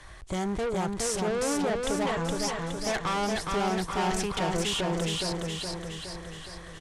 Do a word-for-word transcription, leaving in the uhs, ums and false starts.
Then they walked slowly up to the house, their arms thrown across each other's shoulders.